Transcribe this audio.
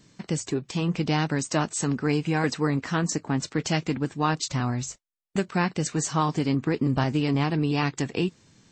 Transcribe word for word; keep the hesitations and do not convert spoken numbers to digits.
Practice to obtain cadavers. Some graveyards were in consequence protected with watchtowers. The practice was halted in Britain by the Anatomy Act of eighteen